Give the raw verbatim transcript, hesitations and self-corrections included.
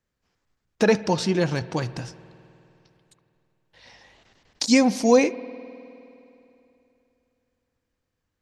tres posibles respuestas. ¿Quién fue